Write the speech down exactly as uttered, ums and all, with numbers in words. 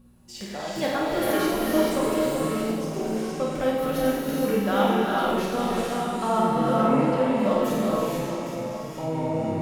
Нет, там достаточно много про инфраструктуры, да, что а, мы говорим о том, что